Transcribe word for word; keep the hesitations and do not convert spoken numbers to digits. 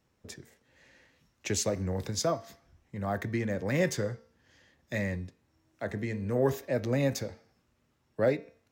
just like North and South. You know, I could be in Atlanta and I could be in North Atlanta, right?